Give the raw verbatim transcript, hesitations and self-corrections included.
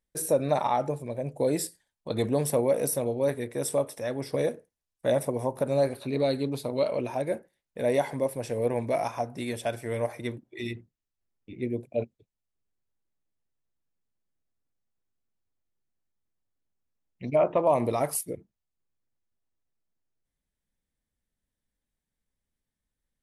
لسه ان انا اقعدهم في مكان كويس واجيب لهم سواق. اصلا بابايا كده كده سواقه بتتعبوا شويه، فاهم؟ فبفكر ان انا اخليه بقى اجيب له سواق ولا حاجه يريحهم بقى في مشاورهم، بقى حد يجي مش عارف يروح يجيب له ايه، يجيب له كده. لا طبعا بالعكس.